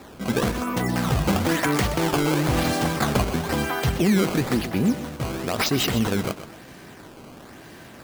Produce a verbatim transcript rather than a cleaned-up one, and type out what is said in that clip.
Unmöglich, wie ich bin, lasse ich andere über.